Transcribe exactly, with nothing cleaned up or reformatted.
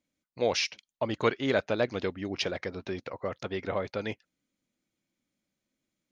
Most, amikor élete legnagyobb jó cselekedetét akarta végrehajtani.